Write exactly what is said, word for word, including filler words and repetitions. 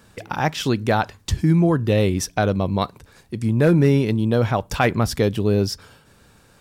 I actually got two more days out of my month. If you know me and you know how tight my schedule is,